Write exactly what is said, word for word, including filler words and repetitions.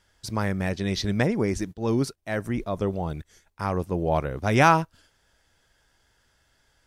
my imagination. In many ways, it blows every other one out of the water. Vaya